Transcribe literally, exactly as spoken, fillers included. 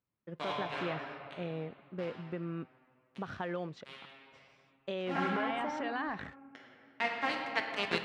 לרצות להצליח בחלום שלך. ומה היה שלך?